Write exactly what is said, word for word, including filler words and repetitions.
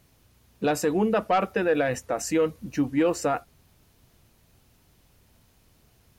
La segunda parte de la estación lluviosa